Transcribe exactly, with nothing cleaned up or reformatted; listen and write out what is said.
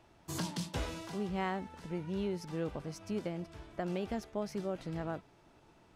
We have a reduced group of students that make us possible to have a